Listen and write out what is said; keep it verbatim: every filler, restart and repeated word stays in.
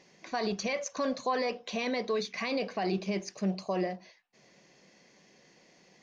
Qualitätskontrolle käme durch keine Qualitätskontrolle.